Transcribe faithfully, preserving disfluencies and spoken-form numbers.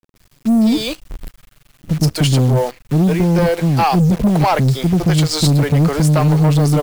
I co tu jeszcze było? Reader, a, bookmarki. To też jest rzecz, z której nie korzystam, bo można zrobić